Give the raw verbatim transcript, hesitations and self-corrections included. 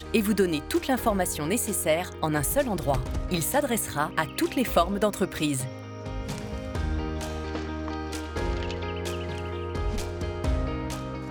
et vous donner toute l'information nécessaire en un seul endroit. Il s'adressera à toutes les formes d'entreprise.